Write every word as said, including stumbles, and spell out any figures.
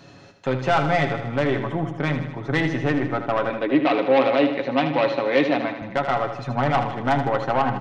Sotsiaalmeedias on levimas uus trend, kus reisisellid võtavad endaga igale poole väikese mänguasja või eseme ning jagavad siis oma elamusi mänguasja vahendusel.